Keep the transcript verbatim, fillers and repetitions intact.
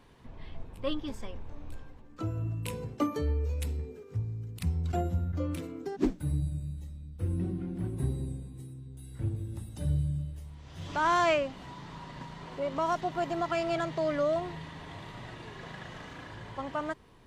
Thank you sa'yo. Tay, baka po pwede makahingi ng tulong. Pangpamat